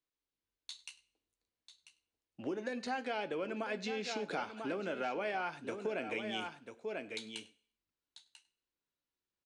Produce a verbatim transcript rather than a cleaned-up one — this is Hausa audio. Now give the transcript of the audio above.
Buɗaɗɗen taga da wani ma'ajiyar shuka launin rawaya da koren ganye.